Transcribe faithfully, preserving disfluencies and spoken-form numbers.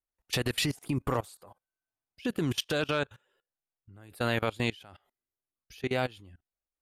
Przede wszystkim prosto. Przy tym szczerze, no i co najważniejsze, przyjaźnie.